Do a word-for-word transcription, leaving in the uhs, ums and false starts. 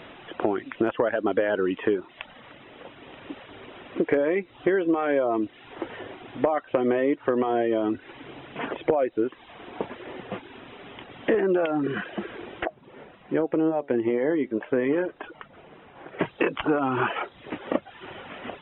point. And that's where I have my battery too. Okay, here's my um, box I made for my um, splices. And um, you open it up in here, you can see it. It's uh,